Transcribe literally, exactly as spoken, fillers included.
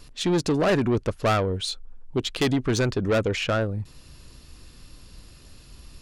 She was delighted with the flowers, which Kitty presented rather shyly.